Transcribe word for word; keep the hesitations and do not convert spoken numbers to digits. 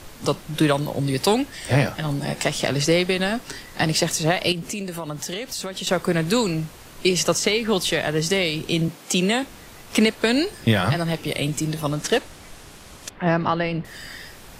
Dat doe je dan onder je tong. Ja, ja. En dan uh, krijg je L S D binnen. En ik zeg dus, hè, een tiende van een trip. Dus wat je zou kunnen doen, is dat zegeltje L S D in tienen knippen. Ja. En dan heb je een tiende van een trip. Um, alleen,